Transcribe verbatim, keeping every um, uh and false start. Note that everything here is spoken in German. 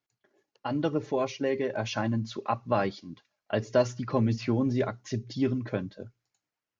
Andere Vorschläge erscheinen zu abweichend, als dass die Kommission sie akzeptieren könnte.